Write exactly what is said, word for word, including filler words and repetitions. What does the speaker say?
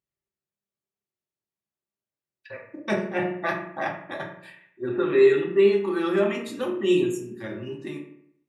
Eu também, eu não tenho, eu realmente não tenho, assim, cara, não tenho